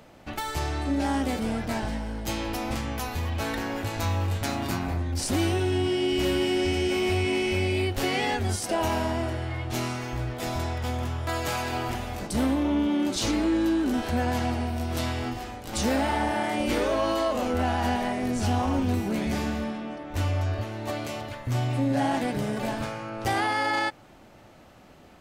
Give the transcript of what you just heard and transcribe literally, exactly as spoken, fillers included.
Sleep in the stars, don't you cry, dry your eyes on the wind. La da da da.